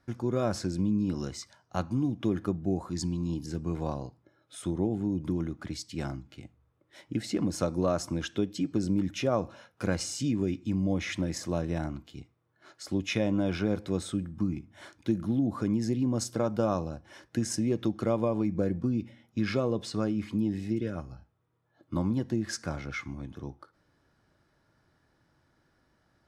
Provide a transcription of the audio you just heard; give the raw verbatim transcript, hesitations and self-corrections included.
Сколько раз изменилась, одну только Бог изменить забывал — суровую долю крестьянки. И все мы согласны, что тип измельчал красивой и мощной славянки. Случайная жертва судьбы, ты глухо, незримо страдала, ты свету кровавой борьбы и жалоб своих не вверяла. Но мне ты их скажешь, мой друг.